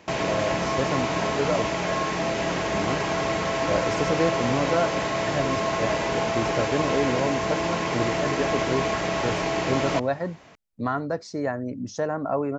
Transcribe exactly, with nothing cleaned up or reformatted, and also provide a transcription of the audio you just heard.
السياسة متحفزة أو تمام. فالسياسة ديّة النوع ده إحنا بنست بيستخدموا إيه، اللي هو مستثمر اللي بيحب ياخد إيه، ريسك. أنت مثلًا واحد ما عندكش يعني مش شايل هَم أوي